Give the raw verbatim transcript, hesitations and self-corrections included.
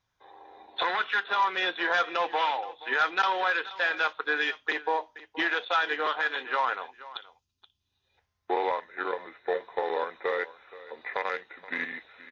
So what you're telling me is you have no balls. You have no way to stand up to these people. You decide to go ahead and join them. Well, I'm here on this phone call, aren't I? I'm trying to be